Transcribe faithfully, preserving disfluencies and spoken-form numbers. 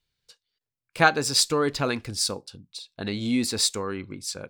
Kat is a storytelling consultant and a user story researcher.